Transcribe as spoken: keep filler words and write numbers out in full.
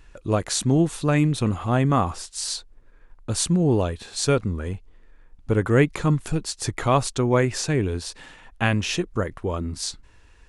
like small flames on high masts, a small light, certainly, but a great comfort to cast-away sailors and shipwrecked ones.